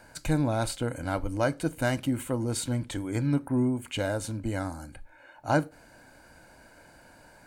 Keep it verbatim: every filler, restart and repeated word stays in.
This is Ken Laster, and I would like to thank you for listening to In the Groove, Jazz and Beyond. I've